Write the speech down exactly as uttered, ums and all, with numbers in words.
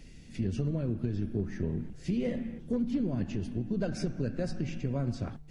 Fie să nu mai lucreze cu offshore-ul, fie continuă acest lucru, dar să plătească și ceva în țară.